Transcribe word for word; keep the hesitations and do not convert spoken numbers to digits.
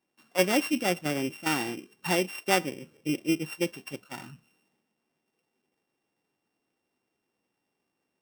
Although she does not insane, Paige studies in English literature class.